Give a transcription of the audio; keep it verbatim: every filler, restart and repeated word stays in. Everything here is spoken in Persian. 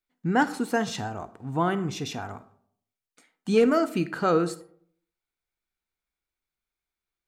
مخصوصا شراب. واین میشه شراب. The Amalfi Coast